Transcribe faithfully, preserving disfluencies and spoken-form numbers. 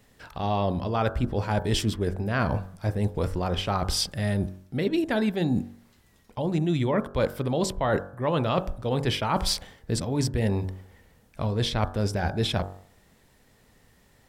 Um, a lot of people have issues with now, I think, with a lot of shops, and maybe not even only New York, but for the most part, growing up, going to shops, there's always been, oh, this shop does that, this shop.